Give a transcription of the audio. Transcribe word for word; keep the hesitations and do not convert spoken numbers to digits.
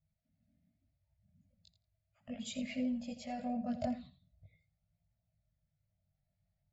включи фильм дитя робота.